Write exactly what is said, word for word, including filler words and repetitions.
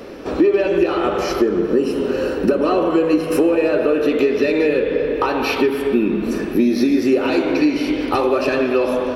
Wir werden ja abstimmen, nicht? Da brauchen wir nicht vorher solche Gesänge anstiften, wie Sie sie eigentlich, aber wahrscheinlich noch